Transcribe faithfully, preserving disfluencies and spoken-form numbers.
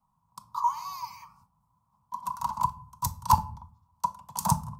Cream.